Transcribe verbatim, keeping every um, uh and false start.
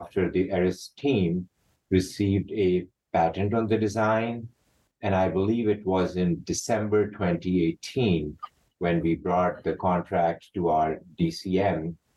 after the Eris team received a patent on the design. And I believe it was in December twenty eighteen when we brought the contract to our D C M